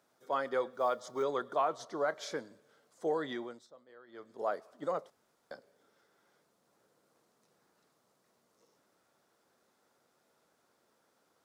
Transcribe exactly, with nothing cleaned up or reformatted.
find out God's will or God's direction for you in some area of life. You don't have to do that.